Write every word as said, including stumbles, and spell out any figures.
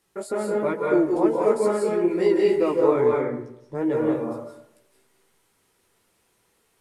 person, but to one person you may be the world. धन्यवाद.